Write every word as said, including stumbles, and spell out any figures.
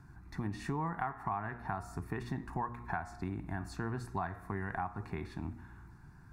To ensure our product has sufficient torque capacity and service life for your application,